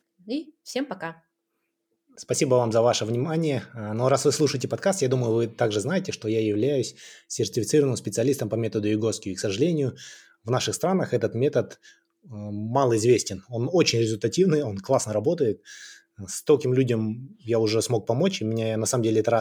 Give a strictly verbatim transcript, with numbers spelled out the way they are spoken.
И всем пока. Спасибо вам за ваше внимание. Но раз вы слушаете подкаст, я думаю, вы также знаете, что я являюсь сертифицированным специалистом по методу Vygotsky. И, к сожалению, в наших странах этот метод малоизвестен. Он очень результативный, он классно работает. Стольким людям я уже смог помочь, и меня на самом деле это